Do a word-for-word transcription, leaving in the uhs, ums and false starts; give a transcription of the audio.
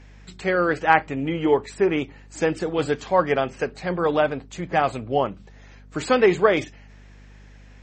terrorist act in New York City since it was a target on September eleventh, two thousand one. For Sunday's race,